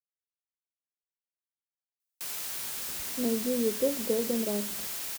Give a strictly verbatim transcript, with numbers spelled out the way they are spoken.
найди ютуб голден раст.